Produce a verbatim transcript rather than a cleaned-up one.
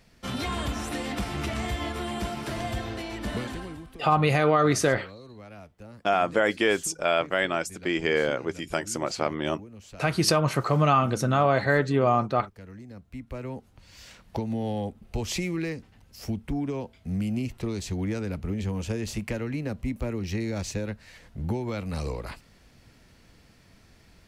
Tommy, how are we, sir? Uh, very good. Uh, very nice to be here with you. Thanks so much for having me on. Thank you so much for coming on, because I know I heard you on Doc Carolina Píparo como posible futuro ministro de Seguridad de la provincia de Buenos Aires si Carolina Píparo llega a ser gobernadora.